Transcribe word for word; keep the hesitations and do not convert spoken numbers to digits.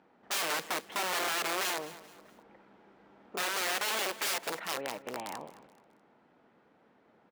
อ่านหนังสือพิมพ์มาหรือยังมามาเรื่องนี้กลายเป็นข่าวใหญ่ไปแล้ว